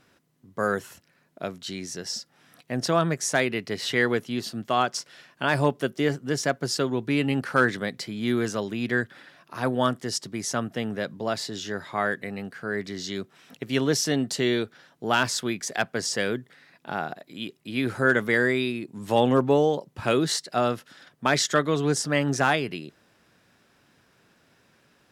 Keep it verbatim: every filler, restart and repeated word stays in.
birth of Jesus. And so I'm excited to share with you some thoughts, and I hope that this, this episode will be an encouragement to you as a leader. I want this to be something that blesses your heart and encourages you. If you listened to last week's episode, uh, you, you heard a very vulnerable post of my struggles with some anxiety.